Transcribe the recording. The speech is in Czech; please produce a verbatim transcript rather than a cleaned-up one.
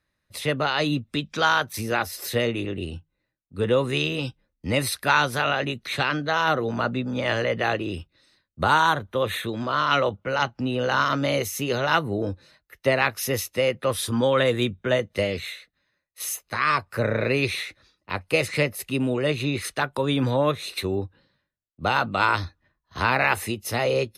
Třeba i pytláci zastřelili. Kdo ví, nevzkázala-li k šandárům, aby mě hledali. Bartošu, málo platný, lámé si hlavu, kterak se z této smole vypleteš. Sták ryš a ke všeckému ležíš v takovým hošťu. Baba, harafica je